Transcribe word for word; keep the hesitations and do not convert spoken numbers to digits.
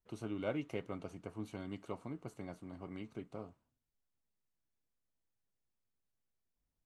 tu celular y que de pronto así te funcione el micrófono y pues tengas un mejor micro y todo.